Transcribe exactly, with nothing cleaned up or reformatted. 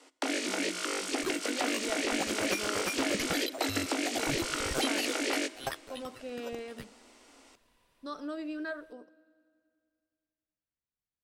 Como que no, no viví una...